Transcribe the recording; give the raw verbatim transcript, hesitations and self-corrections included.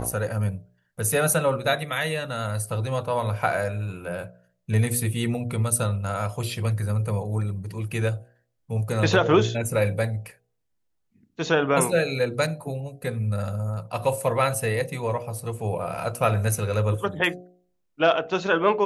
سارقها منه. بس هي مثلا لو البتاعة دي معايا انا هستخدمها طبعا لحقق ال- اللي نفسي فيه. ممكن مثلا اخش بنك زي ما انت بقول بتقول كده، ممكن تسرق اجرب ان أنا فلوس؟ اسرق البنك. تسرق اسرق البنك؟ ال- البنك، وممكن آه، اكفر بقى عن سيئاتي واروح اصرفه، ادفع للناس الغلابة وتروح الفلوس. تحج؟ لا، تسرق البنك